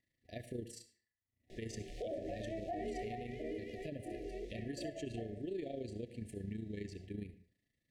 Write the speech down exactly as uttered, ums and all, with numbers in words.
efforts, basic ecological understanding, that kind of thing. And researchers are really always looking for new ways of doing